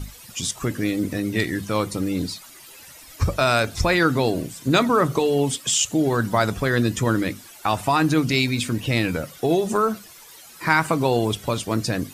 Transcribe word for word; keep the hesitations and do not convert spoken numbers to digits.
just quickly and, and get your thoughts on these. Uh, player goals. Number of goals scored by the player in the tournament. Alphonso Davies from Canada. Over half a goal is plus one ten.